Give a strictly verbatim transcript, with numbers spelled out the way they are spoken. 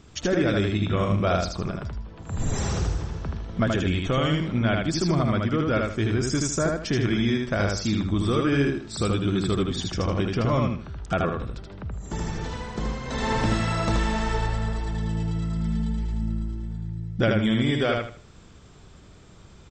بیشتری علیه ایران بحث کنند. مجله تایم نرگس محمدی را در فهرست صد چهره تاثیرگذار سال دو هزار و بیست و چهار جهان قرار داد. در میانه در